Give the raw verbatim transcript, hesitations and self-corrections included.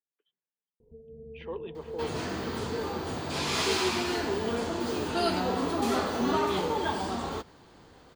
Shortly before the